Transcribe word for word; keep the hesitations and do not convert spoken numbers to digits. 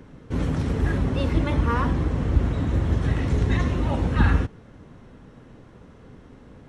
ดีขึ้นไหมคะ